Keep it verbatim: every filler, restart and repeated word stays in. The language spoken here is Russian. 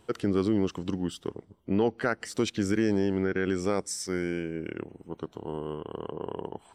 Аткин зайду немножко в другую сторону. Но как с точки зрения именно реализации вот этого